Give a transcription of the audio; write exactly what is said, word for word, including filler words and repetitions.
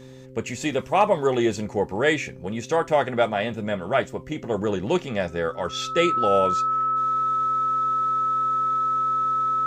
But you see, the problem really is incorporation. When you start talking about my Nth Amendment rights, what people are really looking at there are state laws